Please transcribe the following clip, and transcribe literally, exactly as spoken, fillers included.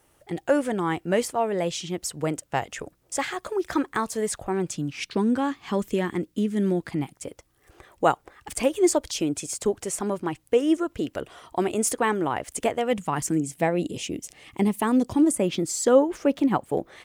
And overnight, most of our relationships went virtual. So how can we come out of this quarantine stronger, healthier, and even more connected? Well, I've taken this opportunity to talk to some of my favourite people on my Instagram Live to get their advice on these very issues, and have found the conversation so freaking helpful